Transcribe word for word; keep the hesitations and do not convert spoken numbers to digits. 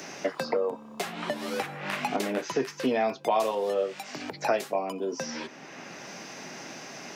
So, I mean, a sixteen ounce bottle of Titebond is